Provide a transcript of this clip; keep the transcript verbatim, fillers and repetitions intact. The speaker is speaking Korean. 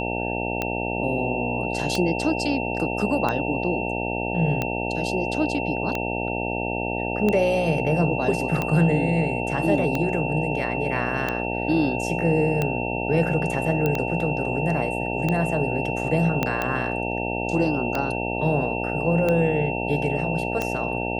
어, 자신의 처지, 그, 그거 말고도 음. 자신의 처지 비관? 근데 내가 묻고 싶은 거는 자살의 음. 이유를 묻는 게 아니라 음. 지금 왜 그렇게 자살률이 높을 정도로 우리나라에서 우리나라 사람이 왜 이렇게 불행한가? 불행한가? 어, 그거를 얘기를 하고 싶었어.